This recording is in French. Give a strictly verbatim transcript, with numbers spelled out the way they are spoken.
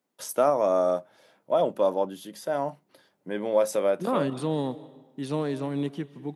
Star, heu, ouais, on peut avoir du succès, hein. Mais bon, ouais, ça va être, Non, heu ils ont ils ont ils ont une équipe beaucoup